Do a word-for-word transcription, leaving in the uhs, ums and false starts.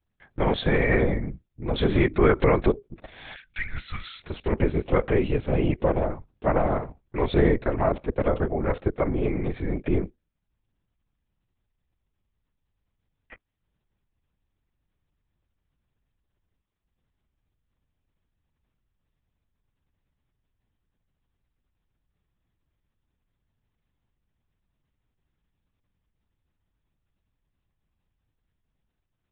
No sé, no sé si tú de pronto tengas tus, tus propias estrategias ahí para, para, no sé, calmarte, para regularte también en ese sentido.